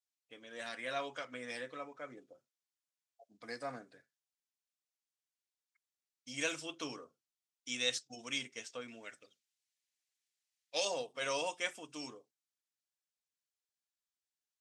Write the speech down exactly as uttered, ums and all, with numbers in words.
que me dejaría la boca, me dejaría con la boca abierta. Completamente. Ir al futuro y descubrir que estoy muerto. Ojo, pero ojo, ¿qué futuro?